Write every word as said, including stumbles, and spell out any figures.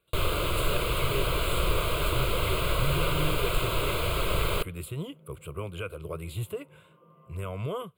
décennies, enfin tout simplement déjà tu as le droit d'exister. Néanmoins,